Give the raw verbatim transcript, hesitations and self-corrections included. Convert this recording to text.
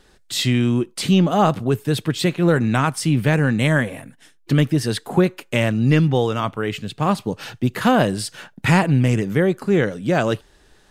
to team up with this particular Nazi veterinarian to make this as quick and nimble an operation as possible, because Patton made it very clear, yeah, like